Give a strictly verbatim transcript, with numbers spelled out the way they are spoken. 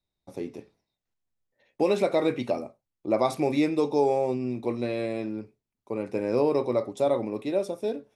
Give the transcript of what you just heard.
aceite. Pones la carne picada, la vas moviendo con, con el, con el tenedor o con la cuchara, como lo quieras hacer,